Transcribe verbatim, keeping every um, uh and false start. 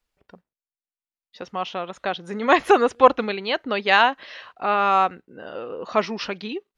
Сейчас Маша расскажет, занимается она спортом или нет, но я а, э, хожу шаги,